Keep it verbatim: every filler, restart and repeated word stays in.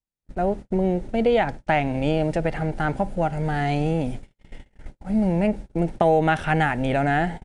แล้วมึงไม่ได้อยากแต่งนี่มึงจะไปทำตามครอบครัวทำไมโอ้ยมึงแม่งมึงโตมาขนาดนี้แล้วนะ